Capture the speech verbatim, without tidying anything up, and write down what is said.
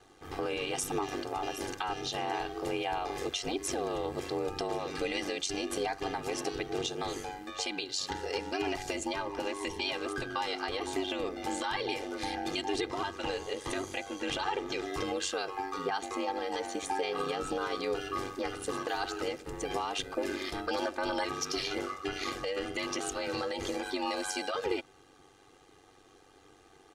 Коли я сама готувалася. А вже коли я ученицю готую, то хвилююсь за ученицю, як вона виступить дуже, ну, ще більше. Якби мене хтось зняв, коли Софія виступає, а я сиджу в залі, є дуже багато з цього прикладу жартів, тому що я стояла на цій сцені, я знаю, як це страшно, як це важко. Вона, напевно, навіть ще, дивлячись своїх маленьких років, не усвідомлює.